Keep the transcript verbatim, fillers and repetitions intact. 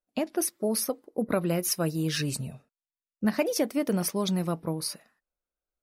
– это способ управлять своей жизнью. Находить ответы на сложные вопросы.